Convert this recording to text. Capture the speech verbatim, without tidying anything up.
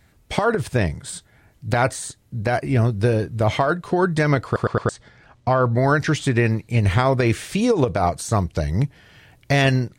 part of things. That's that, you know, the, the hardcore Democrats are more interested in, in how they feel about something. And